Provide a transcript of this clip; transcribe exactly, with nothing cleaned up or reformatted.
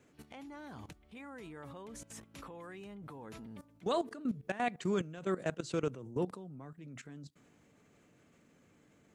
And now, here are your hosts, Corey and Gordon. Welcome back to another episode of the Local Marketing Trends